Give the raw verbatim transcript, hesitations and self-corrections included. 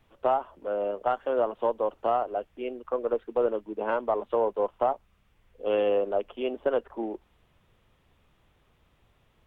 ta qaar kamid ah la soo doortaa laakiin Congress-ka badan guud ahaan baa la soo doortaa ee laakiin sanadku